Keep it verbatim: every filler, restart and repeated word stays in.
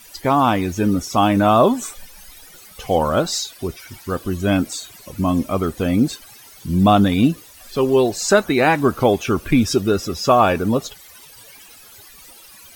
sky is in the sign of Taurus, which represents, among other things, money. So we'll set the agriculture piece of this aside, and let's